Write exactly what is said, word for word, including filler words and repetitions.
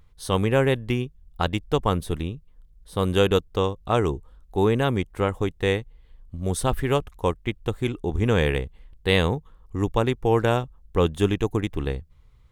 সমীৰা ৰেড্ডী, আদিত্য পাঞ্চোলী, সঞ্জয় দত্ত আৰু কোয়েনা মিত্ৰাৰ সৈতে মুছাফিৰত কৰ্তৃত্বশীল অভিনয়েৰে তেওঁ ৰূপালী পৰ্দা প্ৰজ্বলিত কৰি তোলে।